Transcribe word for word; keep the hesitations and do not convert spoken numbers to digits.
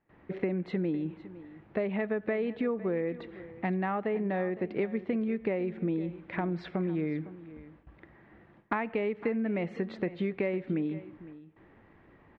them to me. They have obeyed your word, and now they know that everything you gave me comes from you. I gave them the message that you gave me.